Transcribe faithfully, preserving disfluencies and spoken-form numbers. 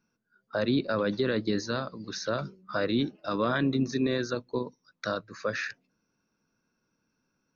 hari abagerageza gusa hari abandi nzi neza ko batadufasha